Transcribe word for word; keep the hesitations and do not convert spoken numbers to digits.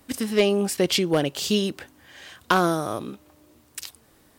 the things that you want to keep. Um,